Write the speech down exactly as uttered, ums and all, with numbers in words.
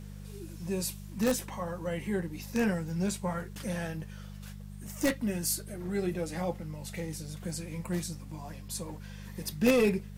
this this part right here to be thinner than this part, and thickness really does help in most cases because it increases the volume. So it's big